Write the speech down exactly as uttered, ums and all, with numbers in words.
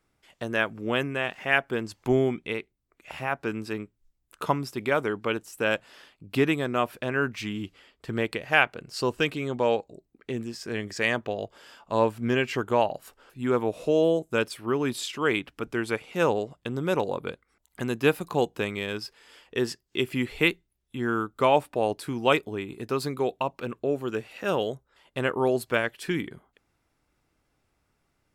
And that when that happens, boom, it happens and comes together, but it's that getting enough energy to make it happen. So thinking about in this an example of miniature golf, you have a hole that's really straight, but there's a hill in the middle of it. And the difficult thing is, is if you hit your golf ball too lightly, it doesn't go up and over the hill and it rolls back to you.